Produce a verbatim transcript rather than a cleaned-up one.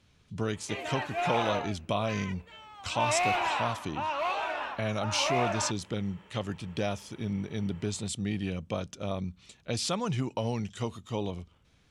breaks that Coca-Cola is buying Costa Coffee. And I'm sure this has been covered to death in, in the business media. But um, as someone who owned Coca-Cola